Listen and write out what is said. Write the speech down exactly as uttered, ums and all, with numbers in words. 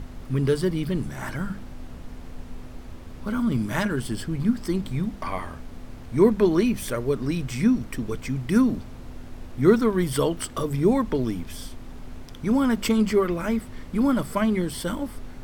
I mean, does it even matter? What only matters is who you think you are. Your beliefs are what leads you to what you do. You're the results of your beliefs. You want to change your life? You want to find yourself?